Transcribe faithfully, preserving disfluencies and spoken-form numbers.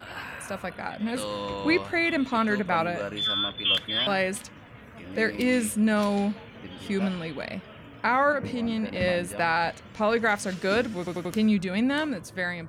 stuff like that. And was, so, we prayed and pondered about it. Realized there is no humanly way. Our opinion is that polygraphs are good. We'll continue doing them. It's very important.